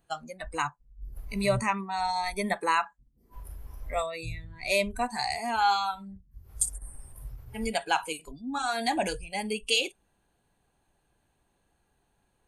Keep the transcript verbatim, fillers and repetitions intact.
gần Dinh Độc Lập. Em vô thăm uh, Dinh Độc Lập. Rồi uh, em có thể uh, thăm Dinh Độc Lập thì cũng uh, nếu mà được thì nên đi ké